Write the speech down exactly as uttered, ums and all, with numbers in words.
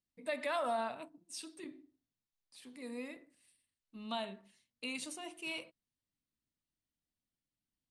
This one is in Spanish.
Está acaba. Yo estoy, yo quedé mal. Eh, yo sabes que